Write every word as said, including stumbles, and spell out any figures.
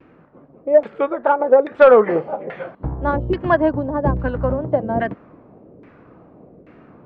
तुझं कानाखाली चढवली. नाशिक मध्ये गुन्हा दाखल करून त्यांना